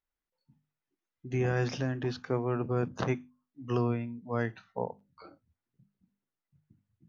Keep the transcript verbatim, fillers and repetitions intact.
The island is covered by thick blowing white fog.